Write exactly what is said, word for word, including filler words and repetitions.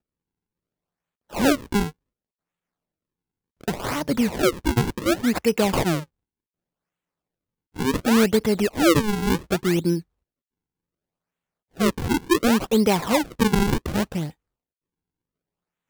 أحب gegessen. Mir bitte die Augenliste geben. Wir treffen uns in der Hauptbibliothek.